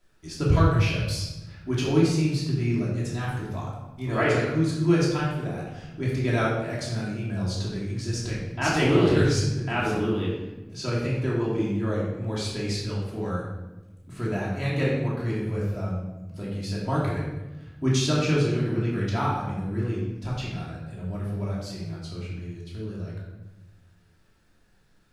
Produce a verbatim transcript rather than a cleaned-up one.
It's the partnerships, which always seems to be like it's an afterthought. You know, right. It's like who's who has time for that? We have to get out X amount of emails to the existing stakeholders. Absolutely. So I think there will be, you're right, more space built for for that, and getting more creative with, um, like you said, marketing, which some shows are doing a really great job. I mean, they're really touching on it in a wonderful what I'm seeing on social media. It's really like